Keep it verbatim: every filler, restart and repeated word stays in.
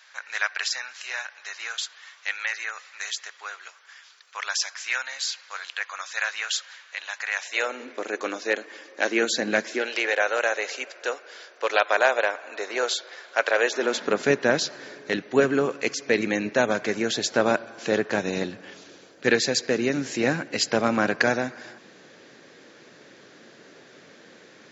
de la presencia de Dios en medio de este pueblo, por las acciones, por el reconocer a Dios en la creación, por reconocer a Dios en la acción liberadora de Egipto, por la palabra de Dios a través de los profetas, el pueblo experimentaba que Dios estaba cerca de él. Pero esa experiencia estaba marcada